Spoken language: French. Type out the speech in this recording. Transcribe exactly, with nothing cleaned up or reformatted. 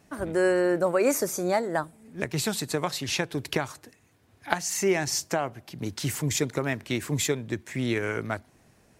de, d'envoyer ce signal-là. La question, c'est de savoir si le château de cartes, assez instable, mais qui fonctionne quand même, qui fonctionne depuis euh, maintenant,